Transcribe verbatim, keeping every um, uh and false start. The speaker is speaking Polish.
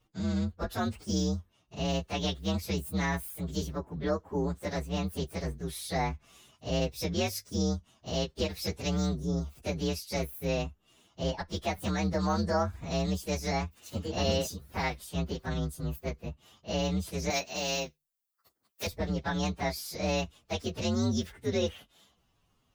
Mm, początki, e, tak jak większość z nas, gdzieś wokół bloku, coraz więcej, coraz dłuższe e, przebieżki, e, pierwsze treningi, wtedy jeszcze z e, aplikacją Endomondo. E, myślę, że... Świętej pamięci. E, tak, świętej pamięci niestety. E, myślę, że e, też pewnie pamiętasz e, takie treningi, w których